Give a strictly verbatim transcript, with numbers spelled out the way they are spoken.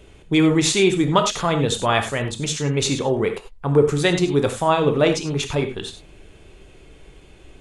We were received with much kindness by our friends Mister and Missus Ulrich, and were presented with a file of late English papers.